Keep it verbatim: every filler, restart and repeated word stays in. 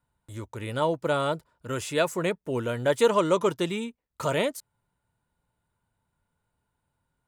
युक्रेना उपरांत रशिया फुडें पोलंडाचेर हल्लो करतली, खरेंच?